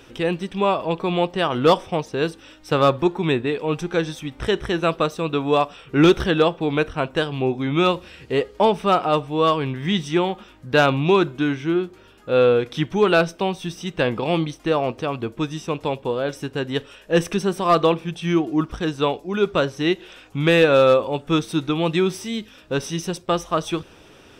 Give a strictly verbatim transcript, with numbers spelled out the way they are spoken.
Ken, dites-moi en commentaire l'heure française, ça va beaucoup m'aider. En tout cas, je suis très très impatient de voir le trailer pour mettre un terme aux rumeurs et enfin avoir une vision d'un mode de jeu Euh, qui pour l'instant suscite un grand mystère en termes de position temporelle, c'est-à-dire est-ce que ça sera dans le futur ou le présent ou le passé, mais euh, on peut se demander aussi euh, si ça se passera sur